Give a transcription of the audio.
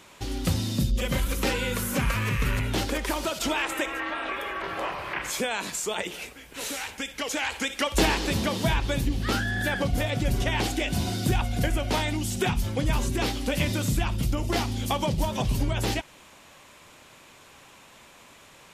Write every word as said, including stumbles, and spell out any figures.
You better stay inside. Here comes the drastic. Yeah, psych. Tactic, go tactic, go tactic, go rapping. You now prepare your casket. Death is a final step when y'all step to intercept the rep of a brother who has